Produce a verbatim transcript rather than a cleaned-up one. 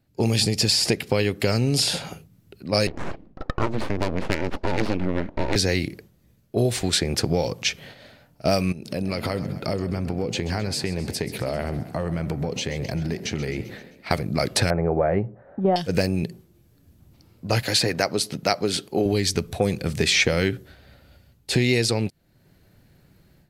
almost need to stick by your guns. Like, obviously, it is a awful scene to watch. Um, and like I, I remember watching Hannah's scene in particular. I, I remember watching and literally having like turning away. Yeah. But then, like I say, that was the, that was always the point of this show. Two years on,